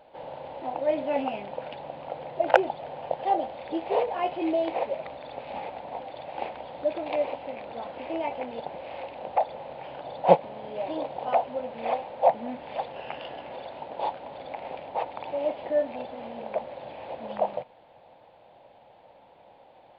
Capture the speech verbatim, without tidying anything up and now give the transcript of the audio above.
Now, raise your hand. But dude, tell me, do you think I can make this? Look over there at the treasure block. Do you think I can make this? Yeah. Do you think it's possible to do it? Mm-hmm. So which curve do you think we need? Mm-hmm.